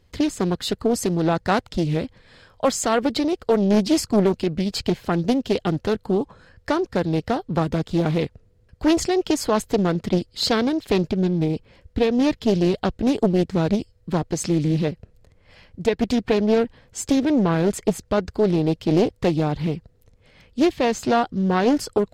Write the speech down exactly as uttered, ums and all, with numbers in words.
के समक्षकों से मुलाकात की है और सार्वजनिक और निजी स्कूलों के बीच के फंडिंग के अंतर को कम करने का वादा किया है। क्वींसलैंड के स्वास्थ्य मंत्री शैनन फेंटिमन ने प्रीमियर के लिए अपनी उम्मीदवारी वापस ले ली है। डेप्यूटी प्रीमियर स्टीवन माइल्स इस पद को लेने के लिए तैयार है। ये फैसला माइल्स और